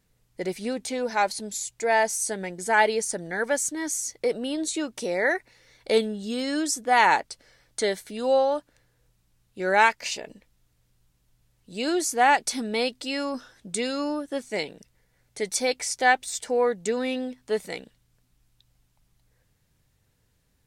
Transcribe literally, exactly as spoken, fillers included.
That if you two have some stress, some anxiety, some nervousness, it means you care, and use that to fuel your action. Use that to make you do the thing, to take steps toward doing the thing.